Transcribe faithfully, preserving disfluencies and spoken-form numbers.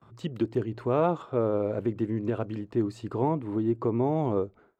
type de territoire, heu, avec des vulnérabilités aussi grandes, vous voyez comment, heu,